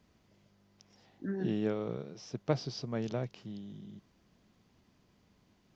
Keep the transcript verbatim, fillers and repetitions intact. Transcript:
Mmh. Et euh, c'est pas ce sommeil-là qui,